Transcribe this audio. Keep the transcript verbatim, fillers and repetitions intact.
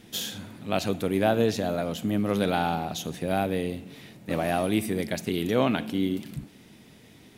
las autoridades y a los miembros de la sociedad de, de Valladolid y de Castilla y León. Aquí